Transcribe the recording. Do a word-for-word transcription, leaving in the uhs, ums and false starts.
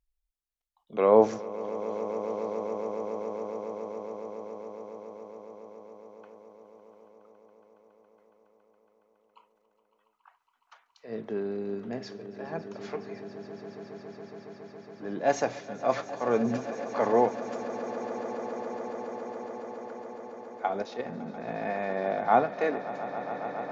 برافو. الماس والذهب افريقيا للاسف، من افقر القارات، علشان آه، عالم تالت.